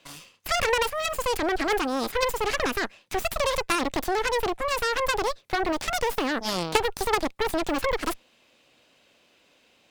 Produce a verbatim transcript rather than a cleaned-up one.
성남병원의 성남수술 전문 병원장이 성남수술을 하고 나서 조수 치료를 해줬다 이렇게 진단 확인서를 꾸며서 환자들이 보험금을 타내게 했어요. 예. 결국 기소가 됐고 징역형을 선고받았습니다.